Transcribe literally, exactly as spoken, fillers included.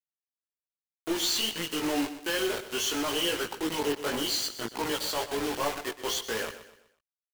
Aussi lui demande-t-elle de se marier avec Honoré Panis, un commerçant honorable et prospère.